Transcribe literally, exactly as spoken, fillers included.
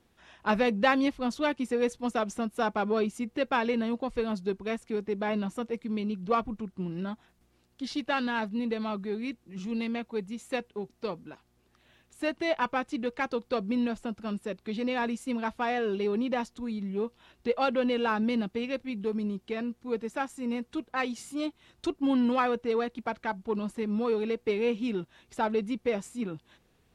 Avec Damien François qui est responsable centre ça pas boy ici te parlé dans une conférence de presse qui était bail dans centre écuménique droit pour tout le monde nan qui chita dans avenue des Marguerites journée mercredi sept octobre là. C'était à partir de quatre octobre mille neuf cent trente-sept que généralissime Raphaël Léonidas Trujillo te ordonné l'armée dans pays République dominicaine pour assassiner tout haïtien, tout monde noir qui pas capable prononcer mot relé Péré Hill, qui ça veut dire Persil.